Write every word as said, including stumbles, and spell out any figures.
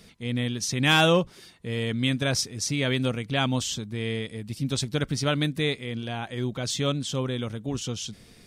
en el Senado, eh, mientras sigue habiendo reclamos de eh, distintos sectores, principalmente en la educación, sobre los recursos